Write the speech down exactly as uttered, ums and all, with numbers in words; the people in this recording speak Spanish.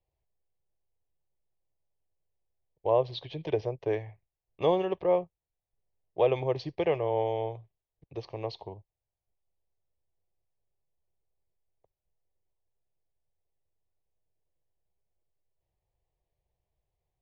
Wow, se escucha interesante. No, no lo he probado. O a lo mejor sí, pero no desconozco.